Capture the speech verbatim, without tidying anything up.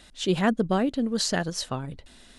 She had the bite and was satisfied.